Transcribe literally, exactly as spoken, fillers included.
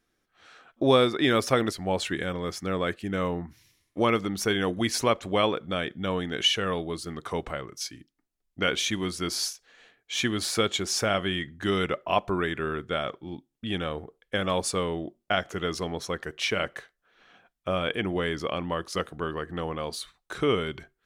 was, you know, I was talking to some Wall Street analysts, and they're like, you know, one of them said, you know, we slept well at night knowing that Cheryl was in the co-pilot seat, that she was this, she was such a savvy, good operator that, you know, and also acted as almost like a check uh, in ways on Mark Zuckerberg like no one else could.